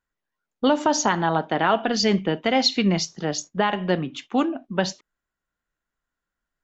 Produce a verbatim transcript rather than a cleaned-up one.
La façana lateral presenta tres finestres d'arc de mig punt bastides.